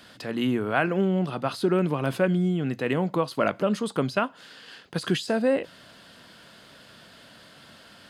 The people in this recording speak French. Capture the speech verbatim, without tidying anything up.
On est allé euh, à Londres, à Barcelone, voir la famille, on est allé en Corse, voilà, plein de choses comme ça. Parce que je savais...